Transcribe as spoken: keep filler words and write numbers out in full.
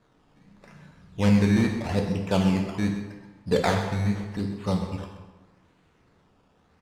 When the list had become listed, the arsonist took from his